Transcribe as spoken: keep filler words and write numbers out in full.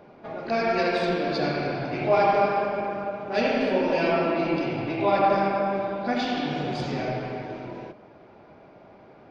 Kati ya chuma changa likwata na uniform ya mulindi likwata kashi kufusia